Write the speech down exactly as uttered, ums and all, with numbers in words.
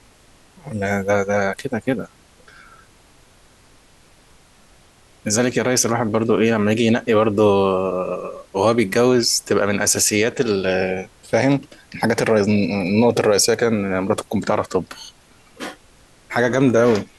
ده ده ده كده كده. لذلك يا ريس الواحد برضو ايه لما يجي ينقي برضو آه، وهو بيتجوز تبقى من اساسيات ال- فاهم الحاجات الرئيس النقط الرئيسيه كده ان مراته تكون بتعرف تطبخ. حاجه جامده قوي.